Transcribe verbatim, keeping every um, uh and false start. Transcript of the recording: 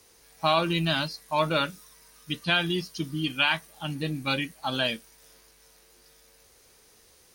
Paulinus ordered Vitalis to be racked and then buried alive.